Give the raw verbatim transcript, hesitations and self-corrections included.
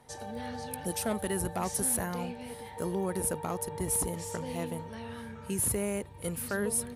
The trumpet is about to sound. The Lord is about to descend from heaven. He said in First